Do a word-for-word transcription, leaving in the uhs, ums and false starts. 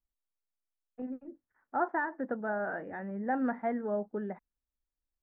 مهم. اه ساعات بتبقى يعني اللمة حلوة وكل حاجة.